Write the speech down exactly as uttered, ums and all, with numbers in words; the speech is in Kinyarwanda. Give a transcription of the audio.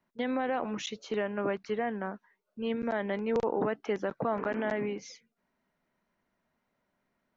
nyamara umushyikirano bagirana n'Imana ni wo ubateza kwangwa n'ab'isi.